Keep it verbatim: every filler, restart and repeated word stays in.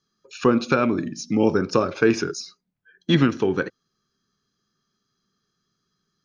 Friend families more than time faces, even though the